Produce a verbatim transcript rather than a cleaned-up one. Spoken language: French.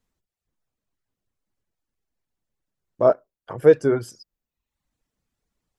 Bah, en fait, heu, c